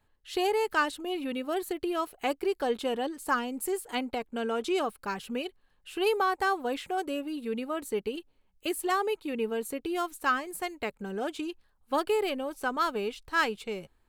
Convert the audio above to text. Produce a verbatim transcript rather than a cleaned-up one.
Share A Kashmir university of agricultural sciences and technology of Kashmir, Shri માતા Vaishno Devi university, Islamic university of science and technology વગેરેનો સમાવેશ થાય છે.